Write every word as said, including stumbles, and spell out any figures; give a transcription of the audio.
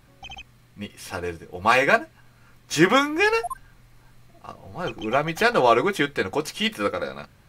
にされるで。お前がね、自分がね、あ、お前、恨みちゃんの悪口言ってんのこっち聞いてたからやな。